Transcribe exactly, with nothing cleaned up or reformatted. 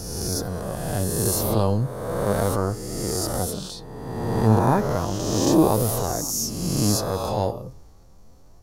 and it is flown wherever he is present. In the background, two other flags. These are called